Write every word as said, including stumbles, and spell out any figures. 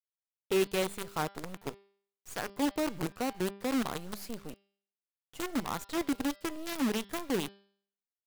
ایک ایسی خاتون کو سڑکوں پر بھوکا دیکھ کر مایوسی ہوئی جو ماسٹر ڈگری کے لیے امریکہ گئی۔